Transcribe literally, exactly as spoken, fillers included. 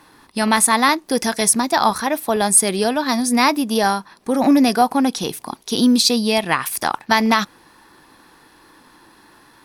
یا مثلا دو تا قسمت آخر فلان سریال رو هنوز ندیدی یا برو اونو نگاه کن و کیف کن، که این میشه یه رفتار. و نه